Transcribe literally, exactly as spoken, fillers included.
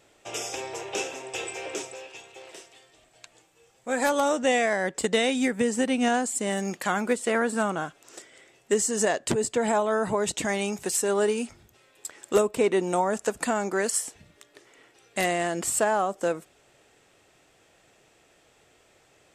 Well, hello there. Today you're visiting us in Congress, Arizona. This is at Twister Heller Horse Training Facility, located north of Congress and south of